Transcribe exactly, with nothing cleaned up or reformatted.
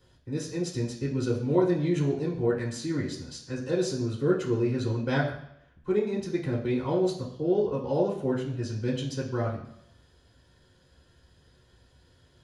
In this instance, it was of more than usual import and seriousness, as Edison was virtually his own backer, putting into the company almost the whole of all the fortune his inventions had brought him.